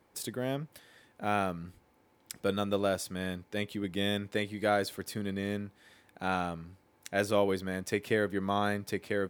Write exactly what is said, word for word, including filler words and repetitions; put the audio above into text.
Instagram. Um, but nonetheless, man, thank you again. Thank you guys for tuning in. Um, as always, man, take care of your mind, take care of